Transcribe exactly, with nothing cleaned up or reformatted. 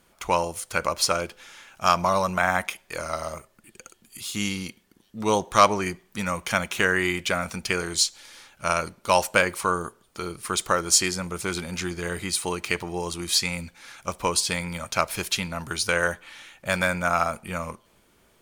twelve type upside. Uh, Marlon Mack, uh, he will probably, you know, kind of carry Jonathan Taylor's uh, golf bag for the first part of the season. But if there's an injury there, he's fully capable, as we've seen, of posting, you know, top fifteen numbers there. And then, uh, you know,